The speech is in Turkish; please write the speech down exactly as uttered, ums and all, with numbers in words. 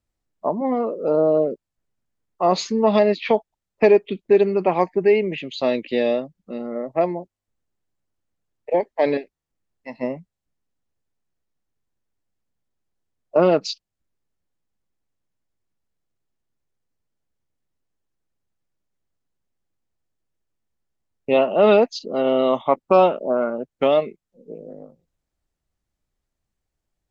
Ama e, aslında hani çok tereddütlerimde de haklı değilmişim sanki ya. E, hem bırak hani hı hı. Evet. Ya evet. E, hatta e, şu an